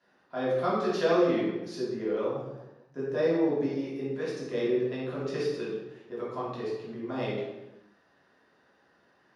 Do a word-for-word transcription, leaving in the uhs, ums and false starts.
"I have come to tell you," said the Earl, "that they will be investigated and contested, if a contest can be made."